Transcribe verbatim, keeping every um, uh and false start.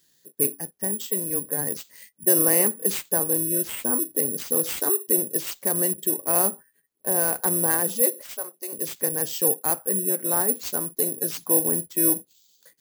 Pay attention, you guys. The lamp is telling you something. So something is coming to a, uh, a magic. Something is going to show up in your life. Something is going to